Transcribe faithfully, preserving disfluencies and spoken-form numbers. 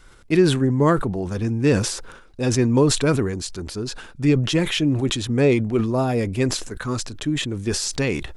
It is remarkable that in this, as in most other instances, the objection which is made would lie against the constitution of this state,